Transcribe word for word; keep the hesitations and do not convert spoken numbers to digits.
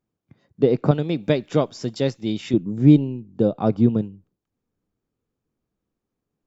The economic backdrop suggests they should win the argument